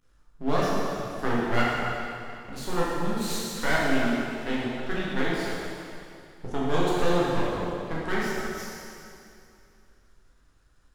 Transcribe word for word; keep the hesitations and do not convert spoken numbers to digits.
Well, for a sort of loose, traveling thing, pretty graceful, with a rose-colored bow and bracelets.